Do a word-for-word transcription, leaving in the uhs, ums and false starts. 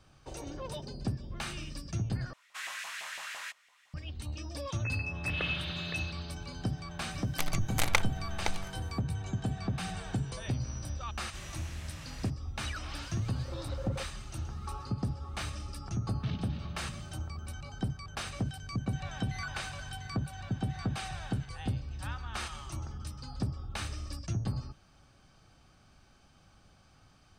No, please. Anything you want. Hey, stop it. Hey, come on.